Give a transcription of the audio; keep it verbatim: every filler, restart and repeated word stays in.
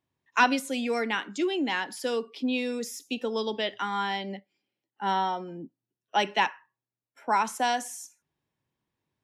Obviously, you're not doing that. So can you speak a little bit on um, like that process?